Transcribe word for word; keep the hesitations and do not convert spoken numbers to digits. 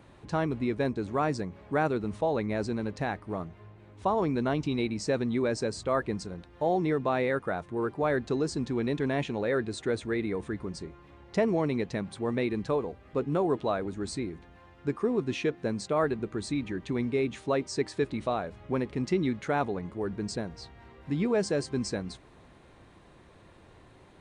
Time of the event is rising rather than falling as in an attack run. Following the nineteen eighty-seven U S S Stark incident, all nearby aircraft were required to listen to an international air distress radio frequency. Ten warning attempts were made in total, but no reply was received. The crew of the ship then started the procedure to engage Flight six fifty-five when it continued traveling toward Vincennes. The U S S Vincennes